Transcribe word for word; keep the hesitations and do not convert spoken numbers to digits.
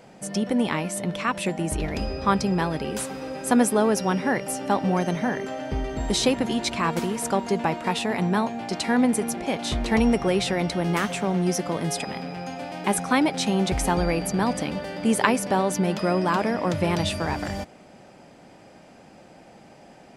deep in the ice and captured these eerie, haunting melodies. Some as low as one hertz felt more than heard. The shape of each cavity, sculpted by pressure and melt, determines its pitch, turning the glacier into a natural musical instrument. As climate change accelerates melting, these ice bells may grow louder or vanish forever.